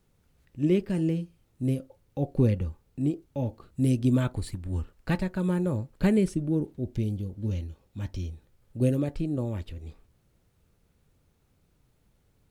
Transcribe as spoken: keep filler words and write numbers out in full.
Le ka le ne okwedo ni ok ne gimako sibuor. Kata kamano, kane sibuor openjo gweno matin, gweno matin nowacho ni